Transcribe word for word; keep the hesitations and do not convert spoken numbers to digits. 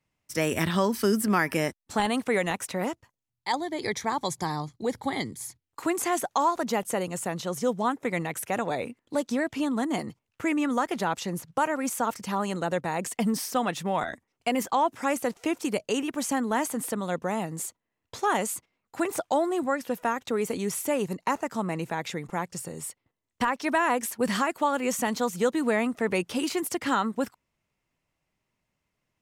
Stay at Whole Foods Market. Planning for your next trip? Elevate your travel style with Quince. Quince has all the jet-setting essentials you'll want for your next getaway, like European linen, premium luggage options, buttery soft Italian leather bags, and so much more. And is all priced at fifty to eighty percent less than similar brands. Plus, Quince only works with factories that use safe and ethical manufacturing practices. Pack your bags with high-quality essentials you'll be wearing for vacations to come with